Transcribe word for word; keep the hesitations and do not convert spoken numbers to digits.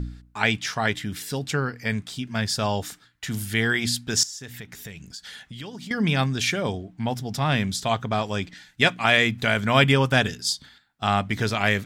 I try to filter and keep myself to very specific things. You'll hear me on the show multiple times talk about like, yep, I, I have no idea what that is. Uh, because I have